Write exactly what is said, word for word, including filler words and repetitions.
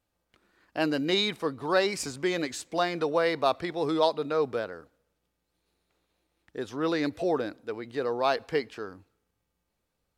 And the need for grace is being explained away by people who ought to know better. It's really important that we get a right picture